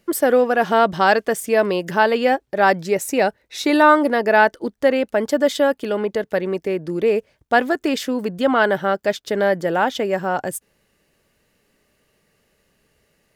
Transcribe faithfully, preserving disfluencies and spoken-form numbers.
सरोवरः भारतस्य मेघालय राज्यस्य शिलाङ्ग् नगरात् उत्तरे पञ्चदश कि.मी. परिमिते दूरे पर्वतेषु विद्यमानः कश्चन जलाशयः अस्ति।